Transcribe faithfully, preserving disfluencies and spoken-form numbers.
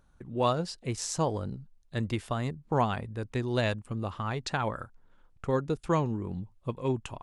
It was a sullen and defiant bride that they led from the high tower toward the throne room of Otok.